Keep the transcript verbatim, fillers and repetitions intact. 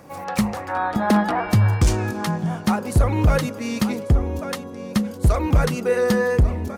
I be somebody peeking, somebody begging.